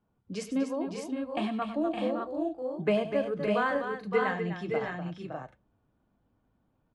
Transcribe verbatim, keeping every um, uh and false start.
جس میں وہ احمقوں کو بہتر رتبہ دلانے کی بات